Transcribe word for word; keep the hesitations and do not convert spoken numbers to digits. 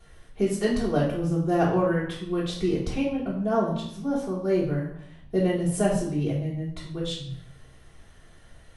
His intellect was of that order to which the attainment of knowledge is less a labor than a necessity and an intuition.